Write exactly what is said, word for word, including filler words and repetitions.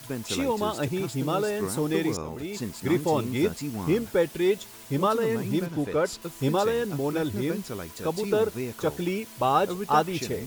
પક્ષીઓમાં અહીં હિમાલયન સોનેરી સાવળી, ગ્રીફોન ગીધ, હિમ partridge, Himalayan હિમ કુકટ, Himalayan Monel હિમ, કબૂતર, ચકલી, બાજ આદિ છે.